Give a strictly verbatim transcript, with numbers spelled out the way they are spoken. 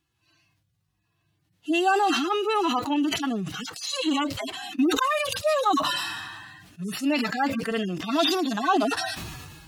部屋の半分を運んできたのにタクシーやって迎えに来てよ。娘が帰ってくるのに楽しみじゃないの？